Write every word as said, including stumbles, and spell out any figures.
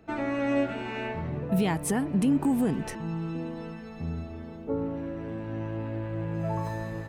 Viață din cuvânt.